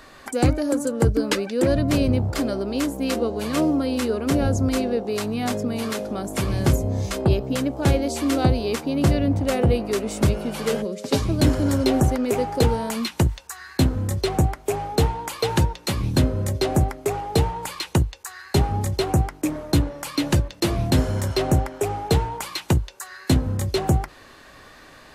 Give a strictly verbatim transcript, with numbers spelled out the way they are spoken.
Sizler de hazırladığım videoları beğenip kanalımı izleyip abone olmayı, yorum yazmayı ve beğeni atmayı unutmazsınız. Yepyeni paylaşımlar, yepyeni görüntülerle görüşmek üzere. Hoşça kalın, kanalımı izlemede kalın.